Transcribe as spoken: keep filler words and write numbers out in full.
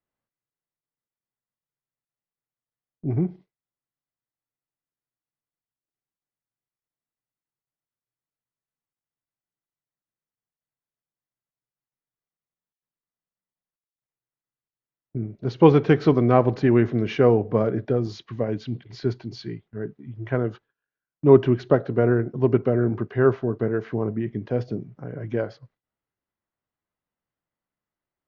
Mhm. Mm. I suppose it takes all the novelty away from the show, but it does provide some consistency, right? You can kind of know what to expect a better, a little bit better, and prepare for it better if you want to be a contestant, I, I guess.